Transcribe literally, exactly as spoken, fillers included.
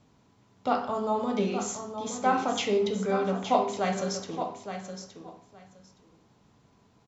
But on normal days, the staff are trained to grill the pork slices too.